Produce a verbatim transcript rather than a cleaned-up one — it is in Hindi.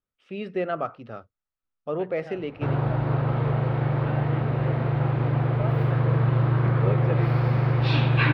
फीस देना बाकी था और वो पैसे लेके नहीं गया।